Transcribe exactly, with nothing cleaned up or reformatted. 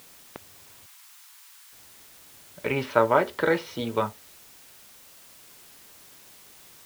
Рисовать красиво.